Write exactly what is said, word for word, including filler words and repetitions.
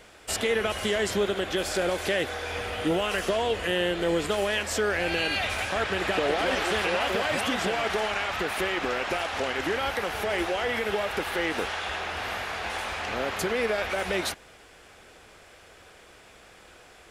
Skated up the ice with him and just said, okay, you want to go? And there was no answer, and then Hartman got so the gloves in. And why is Dubois going after Faber at that point? If you're not going to fight, why are you going to go after Faber? Uh, to me, that, that makes...